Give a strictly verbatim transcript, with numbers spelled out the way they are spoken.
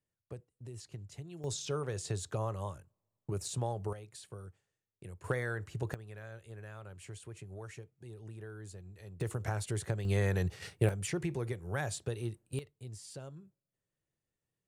But this continual service has gone on with small breaks for, you know, prayer and people coming in, out, in and out. I'm sure switching worship leaders and, and different pastors coming in. And, you know, I'm sure people are getting rest, but it, it in some